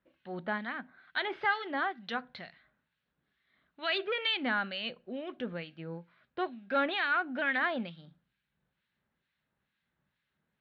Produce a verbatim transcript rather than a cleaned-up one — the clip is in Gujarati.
પોતાના અને સૌના ડૉક્ટર. વૈદ્યને નામે ઊંટ વૈદ્યો તો ગણ્યા ગણાય નહીં.